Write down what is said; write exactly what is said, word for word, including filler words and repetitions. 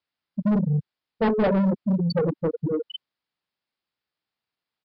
Déu clarament és misericordós.